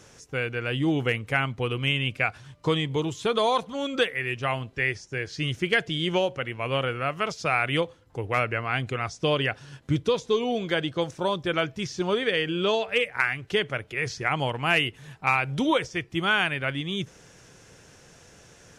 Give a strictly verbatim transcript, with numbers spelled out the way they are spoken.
della Juve in campo domenica con il Borussia Dortmund, ed è già un test significativo per il valore dell'avversario, col quale abbiamo anche una storia piuttosto lunga di confronti ad altissimo livello, e anche perché siamo ormai a due settimane dall'inizio